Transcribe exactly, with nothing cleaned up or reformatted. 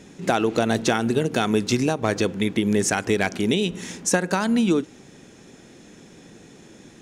તાલુકાના ચાંદગઢ ગામે જિલ્લા ભાજપની ટીમને સાથે રાખીને સરકારની યોજના